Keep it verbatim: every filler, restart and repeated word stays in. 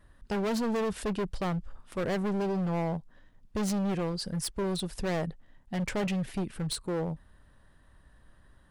There was a little figure plump for every little knoll, busy needles and spools of thread, and trudging feet from school.